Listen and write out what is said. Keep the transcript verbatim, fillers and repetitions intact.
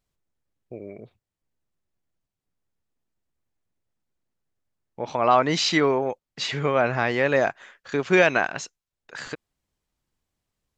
โอ้โหของเรานี่ชิลชิลกันหาเยอะเลยอ่ะคือเพื่อนอ่ะ